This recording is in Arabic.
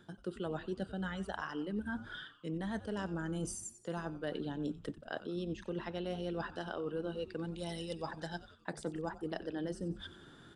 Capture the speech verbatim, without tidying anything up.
طفلة وحيدة، فأنا عايزة أعلّمها إنها تلعب مع ناس، تلعب يعني تبقى إيه، مش كل حاجة ليها هي لوحدها، أو الرياضة هي كمان ليها هي لوحدها، هاكسب لوحدي، لأ ده أنا لازم